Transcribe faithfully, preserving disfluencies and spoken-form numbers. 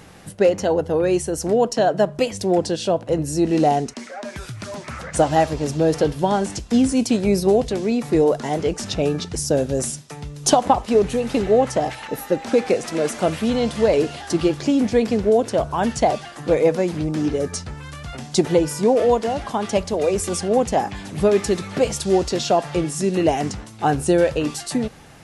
Better with Oasis Water, the best water shop in Zululand. South Africa's most advanced, easy-to-use water refuel and exchange service. Top up your drinking water. It's the quickest, most convenient way to get clean drinking water on tap wherever you need it. To place your order, contact Oasis Water, voted best water shop in Zululand on zero eight two